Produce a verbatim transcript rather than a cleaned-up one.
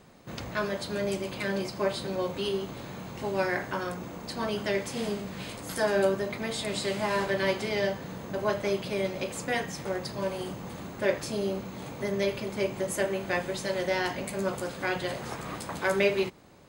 how much money the county's portion will be for um, twenty thirteen, so the commissioners should have an idea of what they can expense for twenty thirteen. Then they can take the seventy-five percent of that and come up with projects, or maybe